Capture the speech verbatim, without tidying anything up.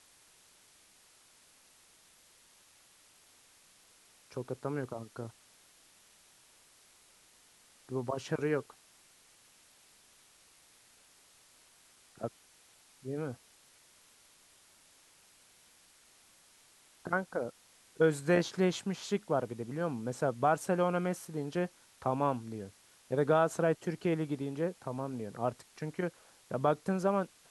Çok atamıyor kanka. Bu başarı yok. Bak, değil mi? Kanka özdeşleşmişlik var bir de biliyor musun? Mesela Barcelona Messi deyince tamam diyor. Ya da Galatasaray Türkiye Ligi deyince tamam diyorsun. Artık çünkü ya baktığın zaman